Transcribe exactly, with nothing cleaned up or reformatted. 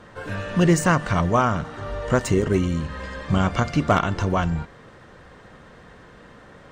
เมื่อได้ทราบข่าวว่าพระเถรีมาพักที่ป่าอันธวัน